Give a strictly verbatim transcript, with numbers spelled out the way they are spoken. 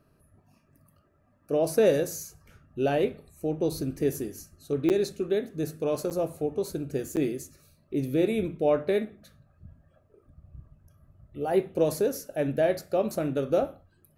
process like photosynthesis. So dear students, this process of photosynthesis is very important life process, and that comes under the